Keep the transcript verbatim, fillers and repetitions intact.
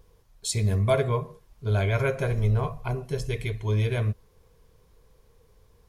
Sin embargo, la guerra terminó antes de que pudieran